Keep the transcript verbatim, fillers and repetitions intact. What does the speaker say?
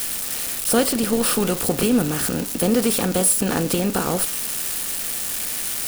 Sollte die Hochschule Probleme machen, wende dich am besten an den Beauftragten